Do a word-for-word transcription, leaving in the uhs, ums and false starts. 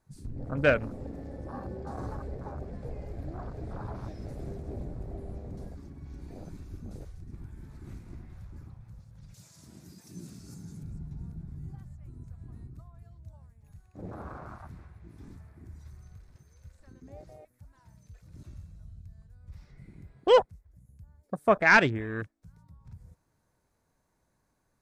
I'm dead. Woo! Get the fuck out of here.